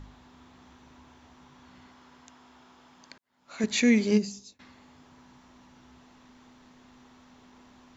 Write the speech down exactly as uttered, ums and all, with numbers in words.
хочу есть